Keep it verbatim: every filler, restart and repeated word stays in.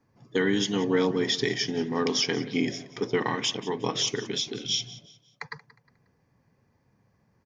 There is no railway station in Martlesham Heath, but there are several bus services.